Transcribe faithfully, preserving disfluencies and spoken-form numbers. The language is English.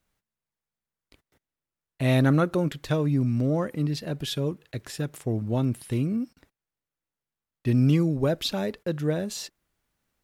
And I'm not going to tell you more in this episode, except for one thing. The new website address